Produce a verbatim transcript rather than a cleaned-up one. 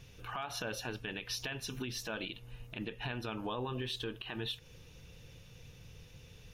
The process has been extensively studied and depends on well-understood chemistry.